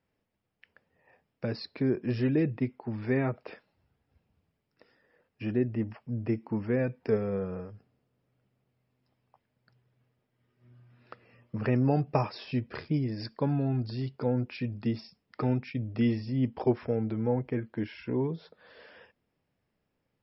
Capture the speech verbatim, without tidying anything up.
Parce que je l'ai découverte, je l'ai dé découverte euh, vraiment par surprise. Comme on dit, quand tu, dé quand tu désires profondément quelque chose,